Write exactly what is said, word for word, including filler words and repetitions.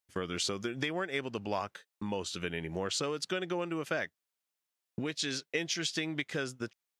further. So they weren't able to block most of it anymore. So it's going to go into effect, which is interesting because the